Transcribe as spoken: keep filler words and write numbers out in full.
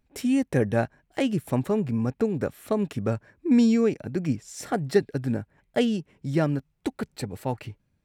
ꯊꯤꯌꯦꯇꯔꯗ ꯑꯩꯒꯤ ꯐꯝꯐꯝꯒꯤ ꯃꯇꯨꯡꯗ ꯐꯝꯈꯤꯕ ꯃꯤꯑꯣꯏ ꯑꯗꯨꯒꯤ ꯁꯥꯖꯠ ꯑꯗꯨꯅ ꯑꯩ ꯌꯥꯝꯅ ꯇꯨꯀꯠꯆꯕ ꯐꯥꯎꯈꯤ꯫